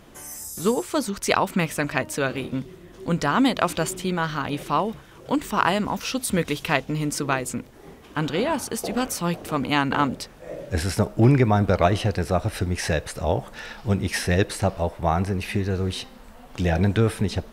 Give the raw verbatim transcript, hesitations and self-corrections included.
So versucht sie Aufmerksamkeit zu erregen und damit auf das Thema H I V und vor allem auf Schutzmöglichkeiten hinzuweisen. Andreas ist überzeugt vom Ehrenamt. Es ist eine ungemein bereicherte Sache für mich selbst auch. Und ich selbst habe auch wahnsinnig viel dadurch lernen dürfen. Ich habe